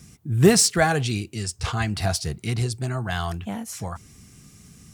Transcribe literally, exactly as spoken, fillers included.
This strategy is time tested. It has been around yes. for